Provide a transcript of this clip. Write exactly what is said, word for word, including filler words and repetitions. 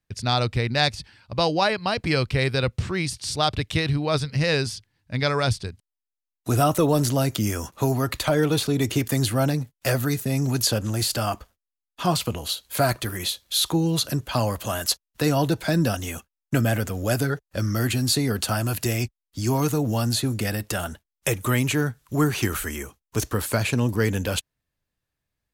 It's not okay. Next, about why it might be okay that a priest slapped a kid who wasn't his and got arrested. Without the ones like you, who work tirelessly to keep things running, everything would suddenly stop. Hospitals, factories, schools, and power plants, they all depend on you. No matter the weather, emergency, or time of day, you're the ones who get it done. At Grainger, we're here for you with professional-grade industrial